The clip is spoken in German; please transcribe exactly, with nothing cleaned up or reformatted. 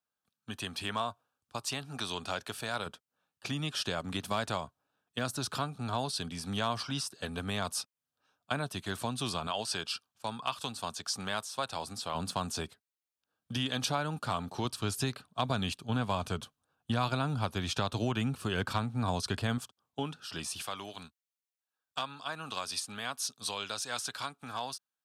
Mit dem Thema Patientengesundheit gefährdet. Kliniksterben geht weiter. Erstes Krankenhaus in diesem Jahr schließt Ende März. Ein Artikel von Susanne Aussitsch vom achtundzwanzigsten März zweitausendzweiundzwanzig. Die Entscheidung kam kurzfristig, aber nicht unerwartet. Jahrelang hatte die Stadt Roding für ihr Krankenhaus gekämpft und schließlich verloren. Am einunddreißigsten März soll das erste Krankenhaus